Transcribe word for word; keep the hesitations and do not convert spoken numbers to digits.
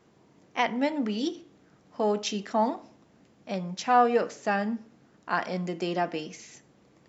Edmund Wee Ho Chee Kong and Chao Yoke San are in the database